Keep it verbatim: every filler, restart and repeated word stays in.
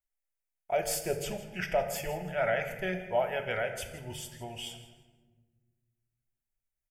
Als der Zug die Station erreichte, war er bereits bewusstlos.